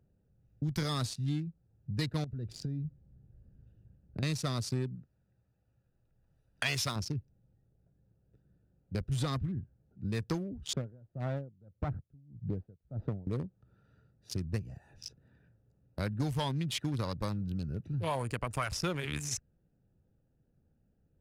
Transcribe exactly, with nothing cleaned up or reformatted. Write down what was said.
outrancier, décomplexé, insensible, insensé. De plus en plus. L'étau se réfère de partout de cette façon-là. C'est dégueulasse. Euh, le GoFundMe, Chico, ça va prendre dix minutes. Là. Oh, on est capable de faire ça, mais...